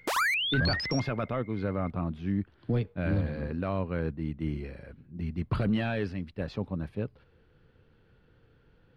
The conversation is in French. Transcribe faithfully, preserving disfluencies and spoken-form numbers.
Et le Parti conservateur que vous avez entendu oui. euh, oui. lors euh, des, des, euh, des, des premières invitations qu'on a faites.